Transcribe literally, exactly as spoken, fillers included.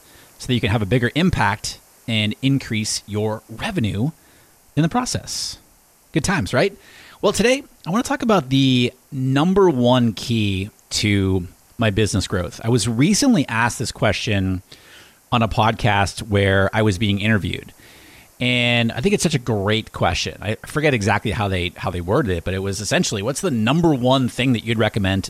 so that you can have a bigger impact and increase your revenue in the process. Good times, right? Well, today I want to talk about the number one key to my business growth. I was recently asked this question on a podcast where I was being interviewed. And I think it's such a great question. I forget exactly how they how they worded it, but it was essentially, what's the number one thing that you'd recommend